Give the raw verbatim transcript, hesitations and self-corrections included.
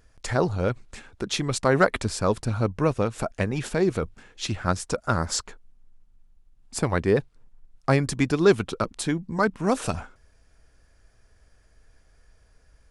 Tell her that she must direct herself to her brother for any favour she has to ask. So, my dear, I am to be delivered up to my brother.